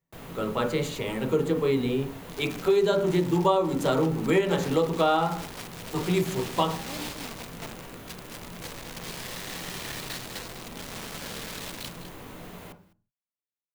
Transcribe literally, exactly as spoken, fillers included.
गळपाचें शेण करचे पयलीं एकयदां तुजे दुबाव विचारूंक वेळ नाशिल्लो तुका? तकली फुटपाक